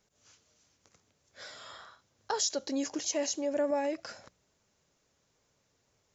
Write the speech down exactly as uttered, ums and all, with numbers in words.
а что ты не включаешь мне вороваек